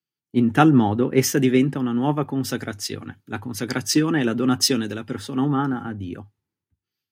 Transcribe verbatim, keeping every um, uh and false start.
In tal modo essa diventa una nuova consacrazione. La consacrazione è la donazione della persona umana a Dio.